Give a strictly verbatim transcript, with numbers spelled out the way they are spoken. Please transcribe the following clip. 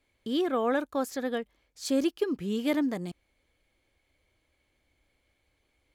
ഈ റോളർകോസ്റ്ററുകൾ ശരിക്കും ഭീകരം തന്നെ!